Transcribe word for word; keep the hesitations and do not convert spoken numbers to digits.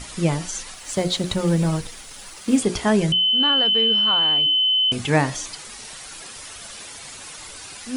Yes, said Chateau Renaud. These Italians Malibu high dressed.